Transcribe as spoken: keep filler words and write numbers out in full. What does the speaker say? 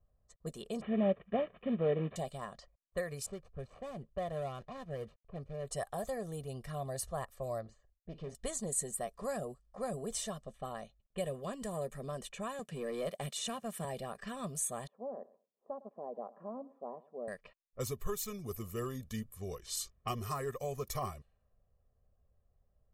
with the internet's best converting checkout. thirty-six percent better on average compared to other leading commerce platforms. Because businesses that grow, grow with Shopify. Get a one dollar per month trial period at shopify.com slash work. Shopify.com slash work. As a person with a very deep voice, I'm hired all the time